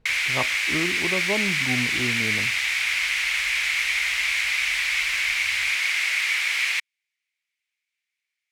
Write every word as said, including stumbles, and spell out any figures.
Rapsöl oder Sonnenblumenöl nehmen.